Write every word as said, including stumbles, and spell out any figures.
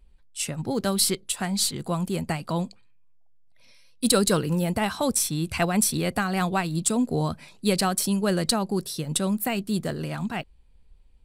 全部都是川时光电代工。一九九零年代后期，台湾企业大量外移中国，叶兆清为了照顾田中在地的两百